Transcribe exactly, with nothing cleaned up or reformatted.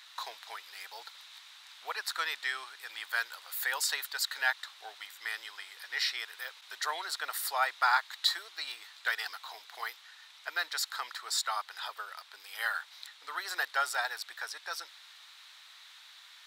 comb point enabled. What it's going to do in the event of a fail-safe disconnect or we've manually initiated it, the drone is going to fly back to the dynamic comb point and then just come to a stop and hover up in the air. And the reason it does that is because it doesn't